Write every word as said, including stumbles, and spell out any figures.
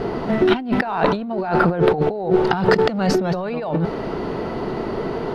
하니까 이모가 그걸 보고 아 그때 말씀하신 너희 엄마